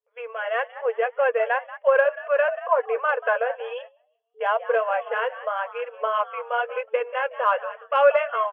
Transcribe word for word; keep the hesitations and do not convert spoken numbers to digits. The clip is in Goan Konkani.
विमानांत म्हज्या कदेलाक परत परत खोटी मारतालो न्ही, त्या प्रवाशान मागीर माफी मागली तेन्ना धादोस पावलें हांव.